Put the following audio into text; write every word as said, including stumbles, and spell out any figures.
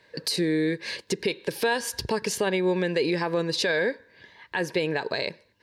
to depict the first Pakistani woman that you have on the show as being that way.